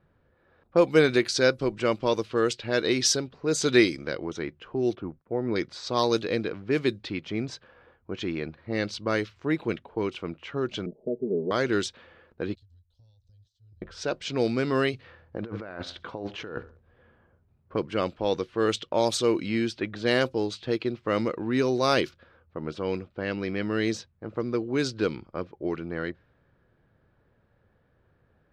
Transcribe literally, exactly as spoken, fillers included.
Pope Benedict said Pope John Paul the First had a simplicity that was a tool to formulate solid and vivid teachings, which he enhanced by frequent quotes from church and secular writers that he could recall thanks to an exceptional memory and a vast culture. Pope John Paul the First also used examples taken from real life, from his own family memories, and from the wisdom of ordinary people.